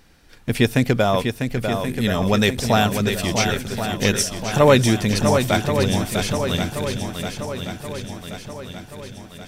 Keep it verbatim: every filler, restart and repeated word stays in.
If you think about, if you think about, you, you know, when they plan for the future, it's how do I do things more effectively, more efficiently?